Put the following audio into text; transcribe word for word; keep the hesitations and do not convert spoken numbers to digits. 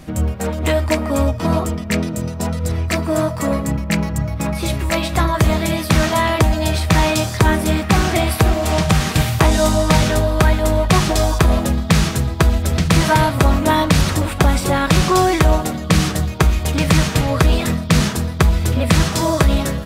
Le coco, coco, coco. Si je pouvais, je t'enverrais sur la lune et je ferais écraser ton vaisseau. Allô, allô, allô, coco. Tu vas voir, maman, trouve pas ça rigolo. Les vieux pour rire, les vieux pour rire.